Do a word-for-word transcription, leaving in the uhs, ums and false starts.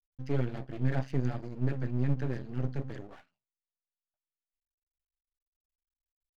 convirtió en la primera ciudad independiente del norte peruano.